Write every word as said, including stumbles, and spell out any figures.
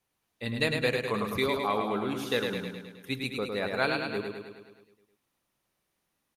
En Denver conoció a Hugo Louis Sherwin, crítico teatral de